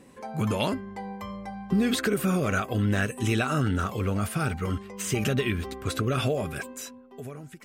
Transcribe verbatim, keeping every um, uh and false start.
God dag. Nu ska du få höra om när lilla Anna och långa farbrorn seglade ut på stora havet och vad de fick